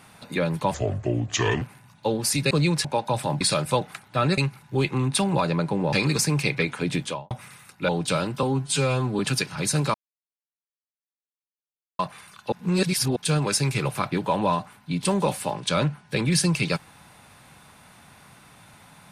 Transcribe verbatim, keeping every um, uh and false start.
讓國防部長奧斯汀要求各國防俾上覆，但呢會晤中華人民共和國呢個星期被拒絕咗。兩部長都將會出席喺新加坡，呢啲將會星期六發表講話，而中國防長定於星期日